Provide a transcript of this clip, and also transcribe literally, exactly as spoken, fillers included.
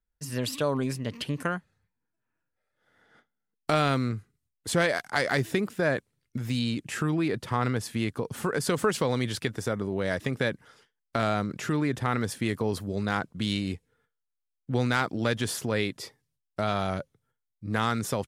Is there still a reason to tinker? Um, so I, I, I think that the truly autonomous vehicle... For, so first of all, let me just get this out of the way. I think that um, truly autonomous vehicles will not be... will not legislate uh, non-self